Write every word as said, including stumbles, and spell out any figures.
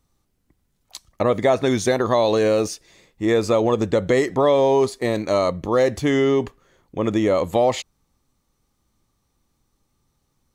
I don't know if you guys know who Xander Hall is. He is uh, one of the debate bros in uh, BreadTube, one of the uh, Vol